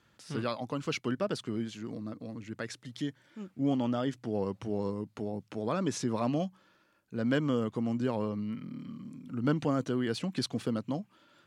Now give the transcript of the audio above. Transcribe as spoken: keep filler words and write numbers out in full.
C'est-à-dire, mmh. encore une fois, je ne pollue pas parce que je ne vais pas expliquer mmh. où on en arrive pour, pour, pour, pour voilà, mais c'est vraiment la même, comment dire, euh, le même point d'interrogation. Qu'est-ce qu'on fait maintenant ?